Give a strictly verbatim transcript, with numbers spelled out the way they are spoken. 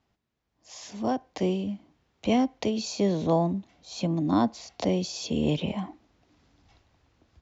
сваты пятый сезон семнадцатая серия